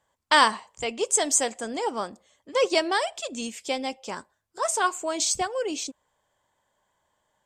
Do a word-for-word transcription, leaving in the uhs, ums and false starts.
Ah, tagi d tamsalt-nniḍen, d agama i k-id-yefkan akka, ɣas ɣef wannect-a ur yecni.